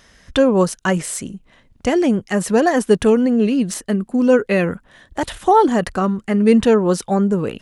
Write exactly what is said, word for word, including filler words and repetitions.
The water was icy, telling, as well as the turning leaves and cooler air, that fall had come and winter was on the way.